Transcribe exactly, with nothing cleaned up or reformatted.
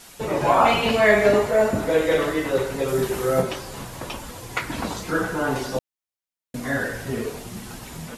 Make him wear a GoPro. You gotta, you gotta read the, you gotta read the ropes. Strict on